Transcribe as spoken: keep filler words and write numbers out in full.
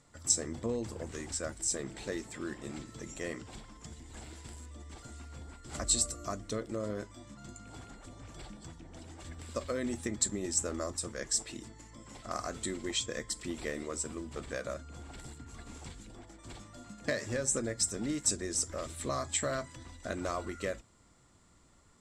same build or the exact same playthrough in the game. I just, I don't know. The only thing to me is the amount of X P. Uh, I do wish the X P gain was a little bit better. Okay, here's the next elite. It is a Fly Trap, and now we get